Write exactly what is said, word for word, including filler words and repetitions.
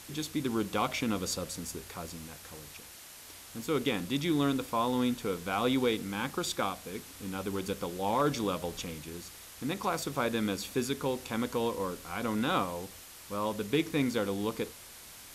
It'd just be the reduction of a substance that's causing that color change. And so again, did you learn the following to evaluate macroscopic, in other words, at the large level changes, and then classify them as physical, chemical, or I don't know? Well, the big things are to look at